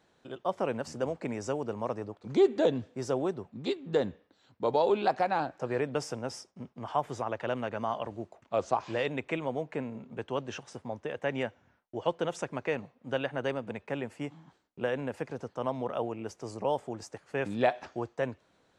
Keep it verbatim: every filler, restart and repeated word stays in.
الاثر النفسي ده ممكن يزود المرض يا دكتور؟ جدا يزوده جدا. بقول لك انا. طب يا ريت بس الناس نحافظ على كلامنا يا جماعه ارجوكم. اه صح. لان الكلمه ممكن بتودي شخص في منطقه ثانيه، وحط نفسك مكانه، ده اللي احنا دايما بنتكلم فيه. لان فكره التنمر او الاستظراف والاستخفاف لا والتنكيل